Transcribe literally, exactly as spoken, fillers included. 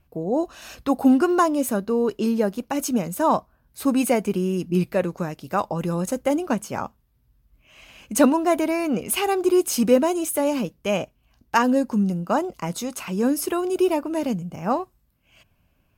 없고 또 공급망에서도 인력이 빠지면서 소비자들이 밀가루 구하기가 어려워졌다는 거죠. 전문가들은 사람들이 집에만 있어야 할 때 빵을 굽는 건 아주 자연스러운 일이라고 말하는데요.